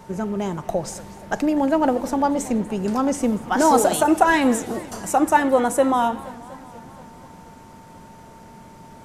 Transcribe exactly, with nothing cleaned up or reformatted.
Mwenzangu naye anakosa. Lakini mwenzangu anapokosa mbona mimi simpigi, mbona mimi simpasui. No, sometimes sometimes wanasema